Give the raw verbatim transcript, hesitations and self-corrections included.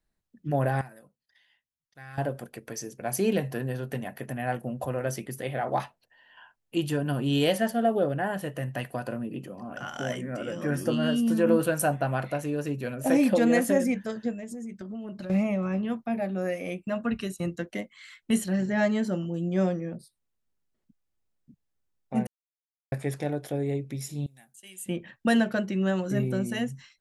Morado. Claro, porque pues es Brasil, entonces eso tenía que tener algún color así que usted dijera, guau. Y yo no, y esa sola huevonada, setenta y cuatro mil. Y yo, ay, Ay, coño, yo Dios esto, me- esto yo lo mío. uso en Santa Marta, sí o sí, yo no sé Ay, qué yo voy a hacer. necesito, yo necesito como un traje de baño para lo de ECNO porque siento que mis trajes de baño son muy ñoños. Para que es que al otro día hay piscina. Sí, sí. Bueno, continuemos. Entonces, Y